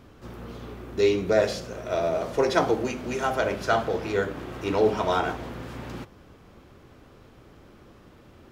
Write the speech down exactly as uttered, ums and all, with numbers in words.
They invest, uh, for example, we, we have an example here in Old Havana.